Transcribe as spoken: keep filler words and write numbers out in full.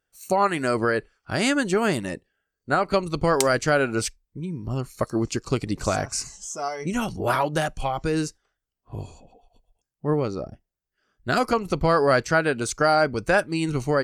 fawning over it. I am enjoying it. Now comes the part where I try to just, you motherfucker with your clickety clacks. Sorry. You know how loud that pop is? Oh, where was I? Now comes the part where I try to describe what that means before I